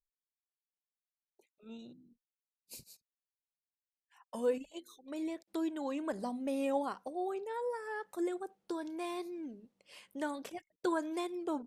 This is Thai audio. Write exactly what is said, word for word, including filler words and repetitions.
อืมเอ้ยเขาไม่เรียกตุ้ยนุ้ยเหมือนลอมเมลอ่ะโอ้ยน่ารักเขาเรียกว่าตัวแน่นน้องแค่ตัวแน่นเบา